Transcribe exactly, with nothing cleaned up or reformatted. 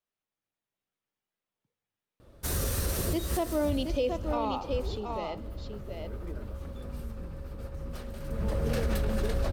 This pepperoni this tastes pepperoni off, tastes she off, said. She said.